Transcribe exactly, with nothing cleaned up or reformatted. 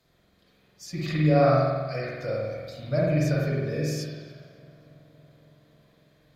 s'écria Ayrton, qui, malgré sa faiblesse,